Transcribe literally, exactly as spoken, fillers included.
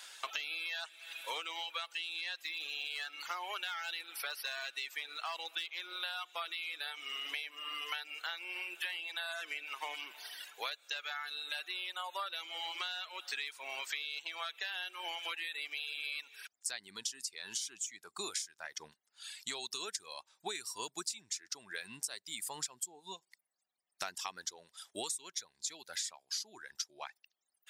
بقية أولو بقية ينهون عن الفساد في الأرض إلا قليلا ممن أنجينا منهم واتبع الذين ظلموا ما أترفوا فيه وكانوا مجرمين。在你们之前逝去的各世代中，有德者为何不禁止众人在地方上作恶？但他们中我所拯救的少数人除外。